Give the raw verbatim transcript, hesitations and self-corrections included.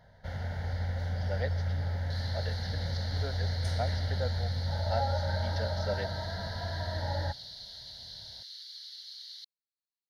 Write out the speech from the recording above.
Saretzky war der Zwillingsbruder des Gesangspädagogen Hans Dieter Saretzky.